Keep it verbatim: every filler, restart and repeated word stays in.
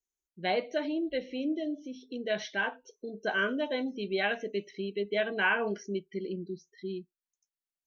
Weiterhin befinden sich in der Stadt unter anderem diverse Betriebe der Nahrungsmittelindustrie.